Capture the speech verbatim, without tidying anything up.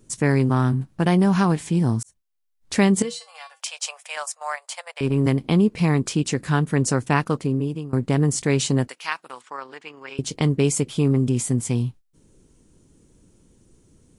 It's very long, but I know how it feels. Transitioning out of teaching feels more intimidating than any parent-teacher conference or faculty meeting or demonstration at the Capitol for a living wage and basic human decency.